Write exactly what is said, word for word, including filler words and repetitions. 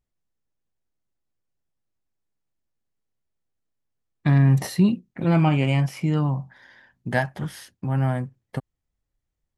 Mm, sí, la mayoría han sido gatos. Bueno, en